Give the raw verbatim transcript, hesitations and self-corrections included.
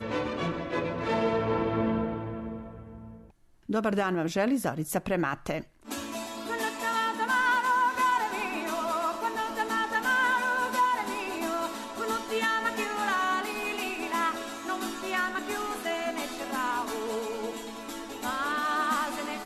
Dobar dan vam želi Zorica Premate.